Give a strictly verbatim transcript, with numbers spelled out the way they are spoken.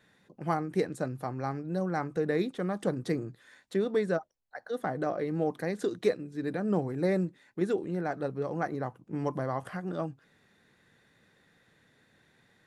Hoàn thiện sản phẩm làm đâu làm tới đấy cho nó chuẩn chỉnh, chứ bây giờ lại cứ phải đợi một cái sự kiện gì đấy nó nổi lên. Ví dụ như là đợt vừa rồi ông lại đọc một bài báo khác nữa ông.